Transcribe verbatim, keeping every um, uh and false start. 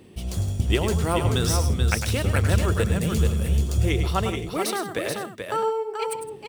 The only problem is I can't remember the name of it. Hey, honey, where's our bed?